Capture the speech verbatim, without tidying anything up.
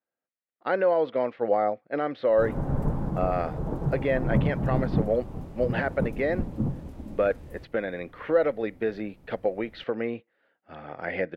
I know I was gone for a while, and I'm sorry. Uh, again, I can't promise it won't won't happen again, but it's been an incredibly busy couple weeks for me. Uh, I had the